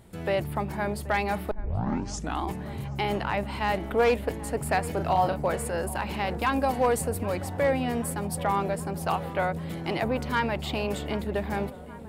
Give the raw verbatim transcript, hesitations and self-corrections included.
bit from Hermspranger now, and I've had great success with all the horses. I had younger horses, more experienced, some stronger, some softer, and every time I changed into the Hermspranger